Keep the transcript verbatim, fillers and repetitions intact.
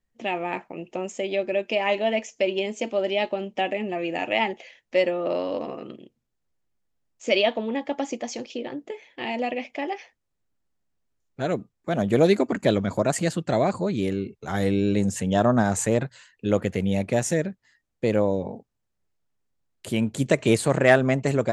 trabajo. Entonces, yo creo que algo de experiencia podría contar en la vida real, pero mm, sería como una capacitación gigante a larga escala. Claro, bueno, yo lo digo porque a lo mejor hacía su trabajo y él, a él le enseñaron a hacer lo que tenía que hacer, pero ¿quién quita que eso realmente es lo que